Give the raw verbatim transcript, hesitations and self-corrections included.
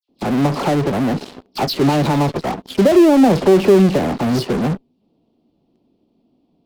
ありますかみたいなね。あっち前浜とか、左はもう東京みたいな感じですよね。